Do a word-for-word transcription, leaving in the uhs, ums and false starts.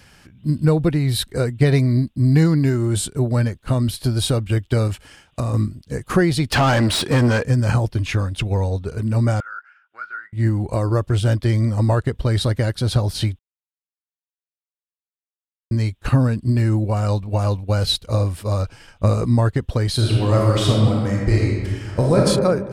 nobody's uh, getting new news when it comes to the subject of um, crazy times in the in the health insurance world. No matter whether you are representing a marketplace like Access Health C, in the current new wild wild west of uh, uh, marketplaces, wherever someone may be. Well, let's. Uh,